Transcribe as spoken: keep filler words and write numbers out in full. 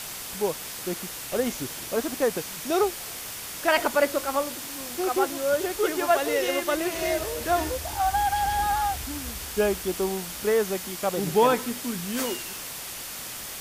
Boa, tô aqui. Olha isso, olha essa picareta. Não, não. Caraca, apareceu o cavalo do cavalinho hoje. Eu vou falecer, eu vou falecer. Não, não, não. Aqui, eu tô preso aqui, calma aí. O bom é que explodiu.